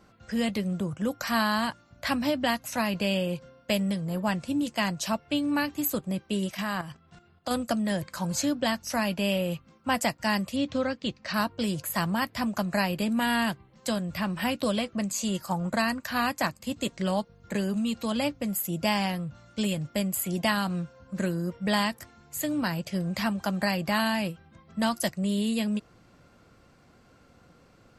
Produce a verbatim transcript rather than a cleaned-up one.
เพื่อดึงดูดลูกค้าทำให้ Black Friday เป็นหนึ่งในวันที่มีการช้อปปิ้งมากที่สุดในปีค่ะต้นกำเนิดของชื่อ Black Friday มาจากการที่ธุรกิจค้าปลีกสามารถทำกำไรได้มากจนทำให้ตัวเลขบัญชีของร้านค้าจากที่ติดลบหรือมีตัวเลขเป็นสีแดงเปลี่ยนเป็นสีดำหรือ Black ซึ่งหมายถึงทำกำไรได้นอกจากนี้ยังมี